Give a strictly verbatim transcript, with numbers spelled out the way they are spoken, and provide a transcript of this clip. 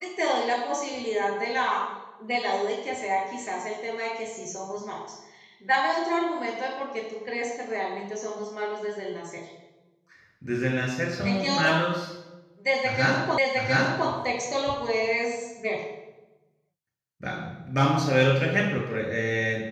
te doy la posibilidad de la, de la duda y que sea quizás el tema de que sí somos malos. Dame otro argumento de por qué tú crees que realmente somos malos desde el nacer. Desde el nacer somos ¿De malos. ¿Desde ajá, qué, desde qué contexto lo puedes ver? Va, vamos a ver otro ejemplo. Eh,